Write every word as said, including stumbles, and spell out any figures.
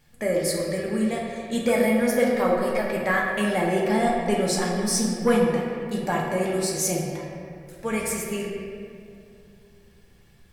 del sur del Huila y terrenos del Cauca y Caquetá en la década de los años cincuenta y parte de los sesenta. Por existir